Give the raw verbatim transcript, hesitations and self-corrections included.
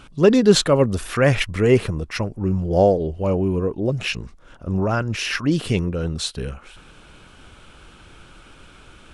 Liddy discovered the fresh break in the trunk room wall while we were at luncheon and ran shrieking down the stairs.